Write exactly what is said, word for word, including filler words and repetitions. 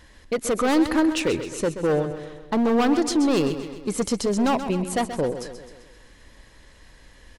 "It's a grand country," said Vaughan, "and the wonder to me is that it has not been settled."